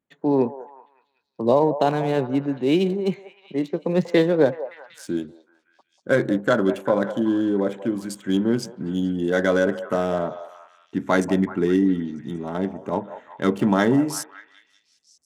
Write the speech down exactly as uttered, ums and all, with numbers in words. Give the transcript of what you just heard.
Tipo, LOL tá na minha vida desde desde que eu comecei a jogar. Sim. É, e cara, eu vou te falar que eu acho que os streamers e a galera que tá que faz gameplay em live e tal, é o que mais